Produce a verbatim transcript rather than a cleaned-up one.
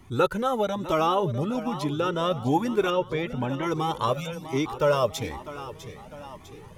લખનાવરમ તળાવ મુલુગુ જિલ્લાના ગોવિંદરાવપેટ મંડળમાં આવેલું એક તળાવ છે.